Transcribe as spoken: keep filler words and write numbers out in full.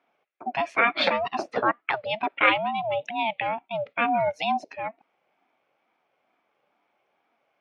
This action is thought to be the primary mediator in an audience group.